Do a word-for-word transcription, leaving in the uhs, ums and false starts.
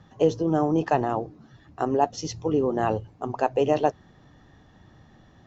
És d'una única nau, amb l'absis poligonal, amb capelles laterals.